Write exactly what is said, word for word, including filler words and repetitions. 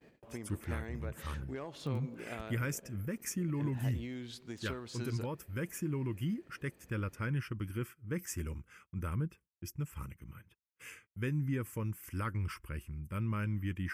zu flaggen fahren. Die heißt Vexillologie. Ja, und im Wort Vexillologie steckt der lateinische Begriff Vexillum und damit ist eine Fahne gemeint. Wenn wir von Flaggen sprechen, dann meinen wir die